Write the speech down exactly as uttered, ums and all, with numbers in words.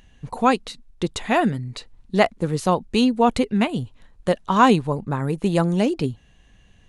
I'm quite determined, let the result be what it may, that I won't marry the young lady.